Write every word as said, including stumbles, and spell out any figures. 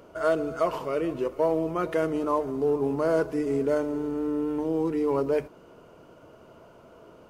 أن أخرج قومك من الظلمات إلى النور وذكر